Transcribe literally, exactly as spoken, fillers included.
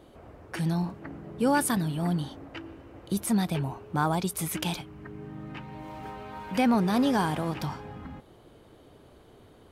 苦悩、弱さのようにいつまでも回り続ける。でも何があろうと